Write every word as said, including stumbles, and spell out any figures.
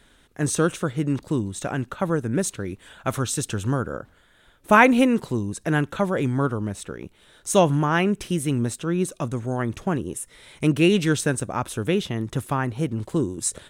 and search for hidden clues to uncover the mystery of her sister's murder. Find hidden clues and uncover a murder mystery. Solve mind-teasing mysteries of the Roaring Twenties. Engage your sense of observation to find hidden clues.